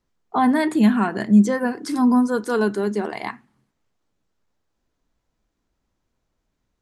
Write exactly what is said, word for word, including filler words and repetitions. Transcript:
哦，那挺好的。你这个这份工作做了多久了呀？